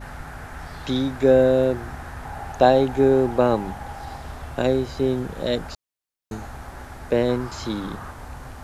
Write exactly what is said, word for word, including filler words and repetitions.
Tiger Tigerbalm Hygin X Pansy